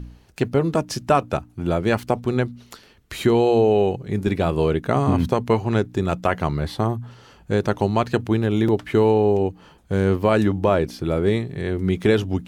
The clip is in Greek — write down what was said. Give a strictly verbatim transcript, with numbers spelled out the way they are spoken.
και παίρνουν τα τσιτάτα, δηλαδή αυτά που είναι πιο ιντρικαδόρικα, mm. αυτά που έχουν την ατάκα μέσα, ε, τα κομμάτια που είναι λίγο πιο ε, value bites, δηλαδή ε, μικρές,